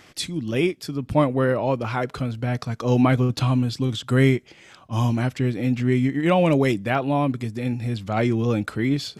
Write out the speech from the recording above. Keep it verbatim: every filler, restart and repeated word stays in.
too late to the point where all the hype comes back like, oh, Michael Thomas looks great um, after his injury. You, you don't want to wait that long because then his value will increase.